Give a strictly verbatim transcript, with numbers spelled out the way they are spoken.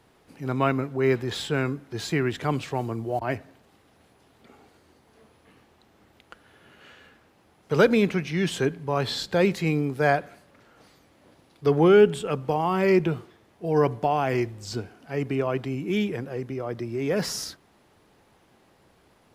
in a moment where this, um, this series comes from and why. But let me introduce it by stating that the words abide or abides, A B I D E and A B I D E S,